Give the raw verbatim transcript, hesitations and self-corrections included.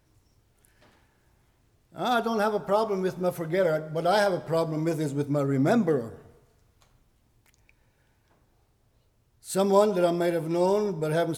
I don't have a problem with my forgetter. What I have a problem with is with my rememberer. Someone that I might have known but haven't